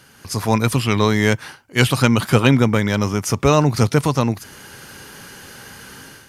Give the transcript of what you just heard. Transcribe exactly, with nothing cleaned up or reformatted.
צפון, איפה שלא יהיה, יש לכם מחקרים גם בעניין הזה, תספר לנו קצת, תפר אותנו קצת.